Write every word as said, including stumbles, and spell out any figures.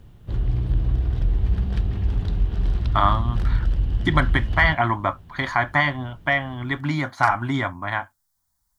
อ๋อที่มันเป็นแป้งอารมณ์แบบคล้ายๆแป้งแป้งเรียบๆสามเหลี่ยมไหมฮะ